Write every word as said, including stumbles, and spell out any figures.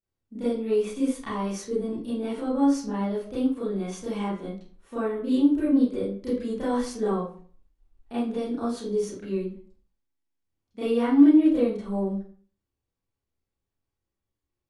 then raised his eyes with an ineffable smile of thankfulness to heaven for being permitted to be thus loved, and then also disappeared. The young man returned home